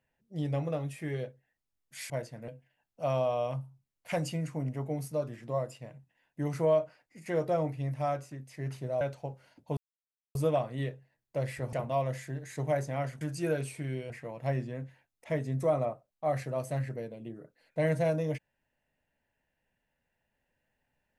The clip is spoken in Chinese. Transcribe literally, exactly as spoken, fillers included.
你能不能去呃看清楚你这公司到底是多少钱？比如说这个段永平他其其实提到在投投资网易的时候，涨到了十十块钱、二十，实际的去的时候，他已经他已经赚了二十到三十倍的利润，但是在那个